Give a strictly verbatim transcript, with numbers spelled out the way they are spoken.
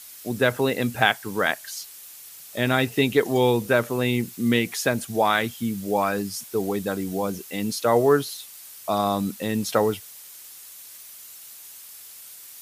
will definitely impact Rex. And I think it will definitely make sense why he was the way that he was in Star Wars. Um, in Star Wars